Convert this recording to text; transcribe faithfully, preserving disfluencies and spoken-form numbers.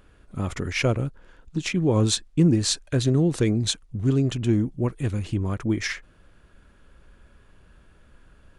after a shudder, that she was, in this as in all things, willing to do whatever he might wish.